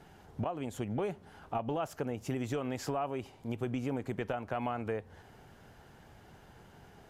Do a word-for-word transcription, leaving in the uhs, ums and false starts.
Баловень судьбы, обласканный телевизионной славой, непобедимый капитан команды